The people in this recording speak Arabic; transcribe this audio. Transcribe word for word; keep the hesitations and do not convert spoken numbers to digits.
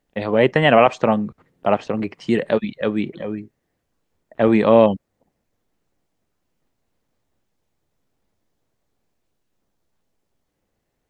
هوايات تانية، انا بلعب شطرنج. بلعب شطرنج كتير قوي قوي قوي قوي. اه.